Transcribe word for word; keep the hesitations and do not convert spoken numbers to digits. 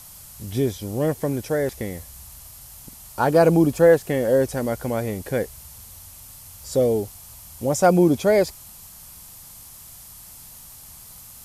just run from the trash can. I gotta move the trash can every time I come out here and cut. So once I move the trash